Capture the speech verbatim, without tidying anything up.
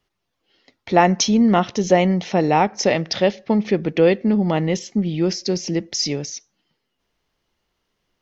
Plantin machte seinen Verlag zu einem Treffpunkt für bedeutende Humanisten wie Justus Lipsius.